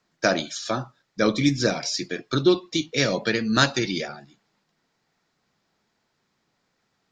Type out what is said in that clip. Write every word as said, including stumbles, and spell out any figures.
tariffa da utilizzarsi per prodotti e opere materiali.